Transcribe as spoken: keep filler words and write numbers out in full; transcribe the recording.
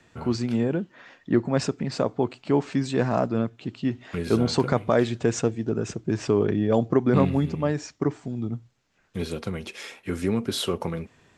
cozinheira, e eu começo a pensar, pô, o que que eu fiz de errado, né? Por que que eu não sou capaz de Exatamente. ter essa vida dessa pessoa? E é um problema muito Uhum. mais profundo, né? Exatamente. Eu vi uma pessoa comentando